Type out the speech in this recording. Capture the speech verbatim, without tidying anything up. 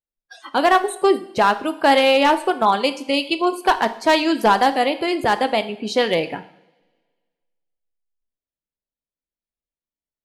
अगर आप उसको जागरूक करें या उसको नॉलेज दें कि वो उसका अच्छा यूज ज्यादा करें तो ये ज्यादा बेनिफिशियल रहेगा।